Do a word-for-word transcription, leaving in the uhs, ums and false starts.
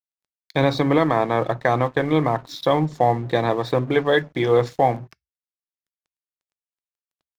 In a similar manner, a canokennel max term form can have a simplified P O F form.